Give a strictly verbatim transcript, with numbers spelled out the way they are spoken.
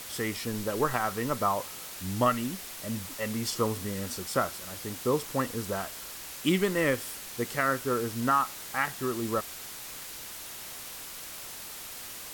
conversation that we're having about money and, and these films being a success. And I think Phil's point is that even if the character is not accurately represented,